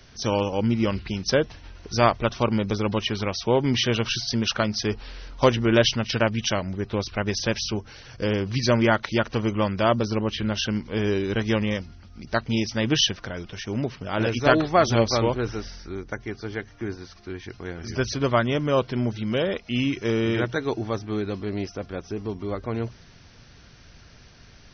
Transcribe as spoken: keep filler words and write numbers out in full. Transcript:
co o milion pięćset. Za Platformy bezrobocie wzrosło. Myślę, że wszyscy mieszkańcy, choćby Leszna czy Rawicza, mówię tu o sprawie sercu, widzą jak, jak to wygląda. Bezrobocie w naszym regionie i tak nie jest najwyższy w kraju, to się umówmy, ale, ale i tak zauważa pan prezes takie coś jak kryzys, który się pojawił. Zdecydowanie, my o tym mówimy i... Yy... Dlatego u was były dobre miejsca pracy, bo była koniunktura.